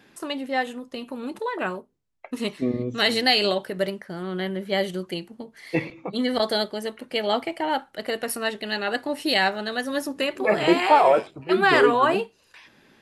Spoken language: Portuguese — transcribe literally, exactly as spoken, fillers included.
Também de viagem no tempo muito legal. Sim, sim. Imagina aí Loki brincando, né? No Viagem do Tempo, indo e voltando a coisa, porque Loki é aquela, aquele personagem que não é nada confiável, né? Mas ao mesmo tempo É bem é, caótico, é um bem doido, né? herói.